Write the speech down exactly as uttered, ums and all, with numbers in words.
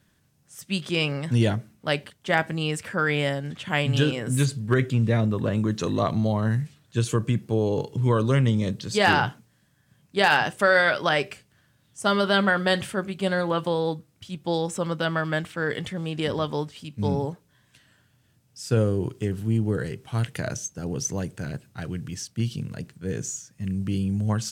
speaking yeah. like Japanese, Korean, Chinese. Just, just breaking down the language a lot more just for people who are learning it. Just Yeah. To... Yeah. For like some of them are meant for beginner level people. Some of them are meant for intermediate level people. Mm. So if we were a podcast that was like that, I would be speaking like this and being more